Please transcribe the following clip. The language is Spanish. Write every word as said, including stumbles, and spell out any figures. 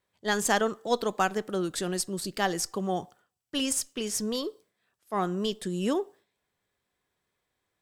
lanzaron otro par de producciones musicales como Please Please Me, From Me to You